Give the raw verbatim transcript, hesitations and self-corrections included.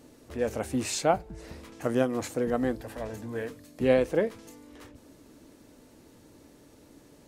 pietra fissa, avviene uno sfregamento fra le due pietre,